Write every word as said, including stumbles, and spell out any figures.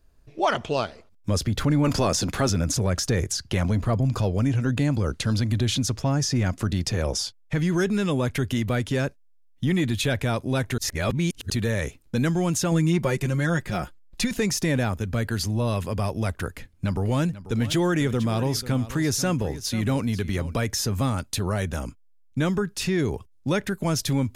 What a play. Must be twenty-one plus and present in select states. Gambling problem? Call one eight hundred gambler. Terms and conditions apply. See app for details. Have you ridden an electric e-bike yet? You need to check out Lectric Scout today, the number one selling e-bike in America. Two things stand out that bikers love about Lectric. Number one, Number the majority one, of their majority models of their come models pre-assembled, come pre-assembled, so you don't need to be a bike savant to ride them. Number two, Lectric wants to